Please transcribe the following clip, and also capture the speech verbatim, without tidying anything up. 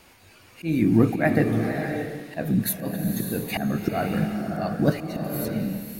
He regretted having spoken to the camera driver about what he had seen.